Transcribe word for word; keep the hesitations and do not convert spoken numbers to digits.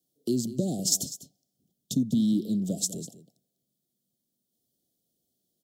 is best to be invested.